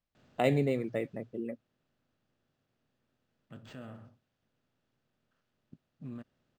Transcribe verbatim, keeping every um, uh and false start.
Time ही नहीं मिलता इतना खेलने को। अच्छा। मैं